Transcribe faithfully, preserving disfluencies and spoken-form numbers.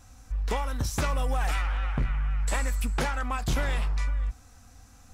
Ballin' the solo way. And if you pattern my trend,